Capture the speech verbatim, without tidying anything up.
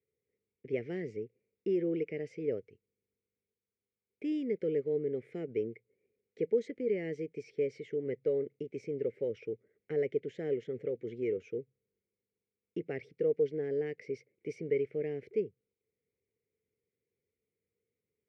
Διαβάζει η Ρούλη Καρασιλιώτη. Τι είναι το λεγόμενο fabbing και πώς επηρεάζει τη σχέση σου με τον ή τη σύντροφό σου, αλλά και τους άλλους ανθρώπους γύρω σου? Υπάρχει τρόπος να αλλάξεις τη συμπεριφορά αυτή?